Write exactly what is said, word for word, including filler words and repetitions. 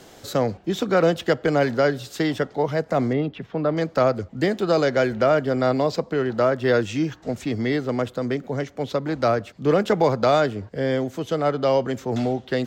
Isso garante que a penalidade seja corretamente fundamentada. Dentro da legalidade, a nossa prioridade é agir com firmeza, mas também com responsabilidade. Durante a abordagem, eh, o funcionário da obra informou que a